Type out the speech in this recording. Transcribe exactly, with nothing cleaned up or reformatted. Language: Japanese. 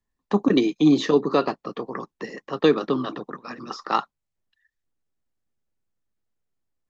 特に印象深かったところって、例えばどんなところがありますか？